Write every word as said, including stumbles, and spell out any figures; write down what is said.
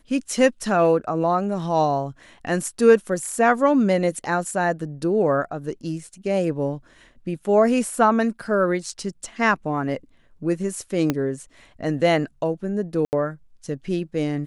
He tiptoed along the hall and stood for several minutes outside the door of the east gable before he summoned courage to tap on it with his fingers and then opened the door to peep in.